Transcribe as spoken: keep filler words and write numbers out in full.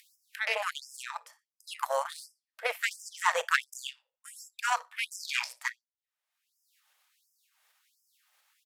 plus nourrissante, plus grosse, plus facile à récolter, aussitôt plus digeste.